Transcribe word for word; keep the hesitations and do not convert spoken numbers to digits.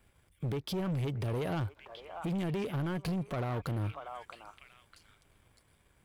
ᱵᱮᱠᱤᱭᱟᱢ ᱦᱮᱡ ᱫᱟᱲᱮᱭᱟᱜᱼᱟ? ᱤᱧ ᱟᱹᱰᱤ ᱟᱱᱟᱴ ᱨᱤᱧ ᱯᱟᱲᱟᱣ ᱟᱠᱟᱱᱟ।